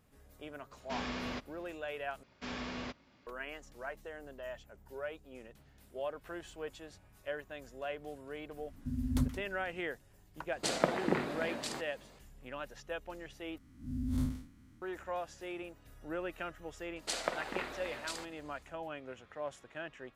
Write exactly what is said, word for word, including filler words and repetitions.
even a clock. Really laid out. Marantz right there in the dash, a great unit. Waterproof switches, everything's labeled, readable. But then right here, you got two great steps. You don't have to step on your seat. Free across seating, really comfortable seating. And I can't tell you how many of my co-anglers across the country